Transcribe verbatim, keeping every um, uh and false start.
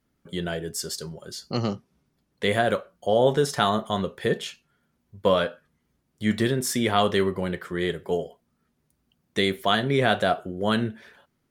United system was. Mm-hmm. They had all this talent on the pitch, but you didn't see how they were going to create a goal. They finally had that one